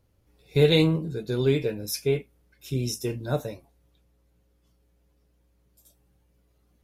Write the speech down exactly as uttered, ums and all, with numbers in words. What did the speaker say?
Hitting the delete and escape keys did nothing.